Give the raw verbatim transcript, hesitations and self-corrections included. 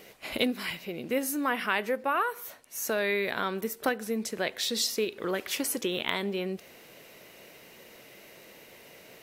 in my opinion. This is my hydro bath. So um, this plugs into electricity, electricity and in